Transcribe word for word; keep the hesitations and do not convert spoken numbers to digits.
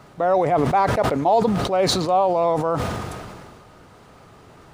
barrel. We have it backed up in multiple places all over.